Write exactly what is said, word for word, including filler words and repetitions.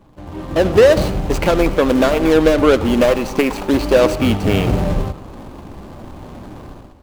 And this is coming from a nine-year member of the United States Freestyle Ski Team.